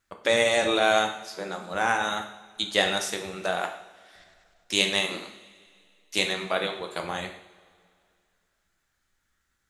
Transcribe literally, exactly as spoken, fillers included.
Perla, su enamorada, y ya en la segunda tienen, tienen varios guacamayos.